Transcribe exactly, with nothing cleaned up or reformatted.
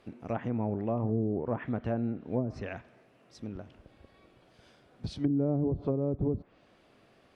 رحمه الله رحمة واسعة. بسم الله. بسم الله والصلاة والسلام